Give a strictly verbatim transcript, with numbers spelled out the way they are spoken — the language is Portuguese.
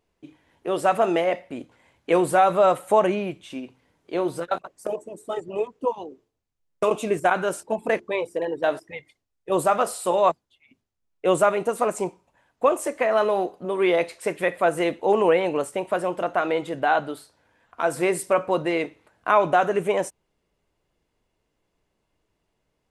eu usava map, eu usava for each, eu usava, são funções muito, são utilizadas com frequência, né, no JavaScript. Eu usava sort, eu usava, então você fala assim, quando você cai lá no, no React, que você tiver que fazer, ou no Angular, você tem que fazer um tratamento de dados, às vezes para poder, ah, o dado ele vem assim,